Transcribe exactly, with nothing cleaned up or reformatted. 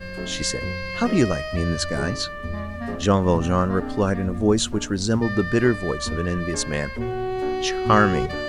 she said. "How do you like me in this guise?" Jean Valjean replied in a voice which resembled the bitter voice of an envious man. "Charming.